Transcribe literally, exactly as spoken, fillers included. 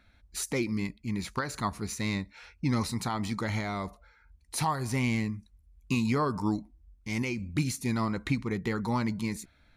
statement in his press conference saying, you know, sometimes you could have Tarzan in your group and they beasting on the people that they're going against.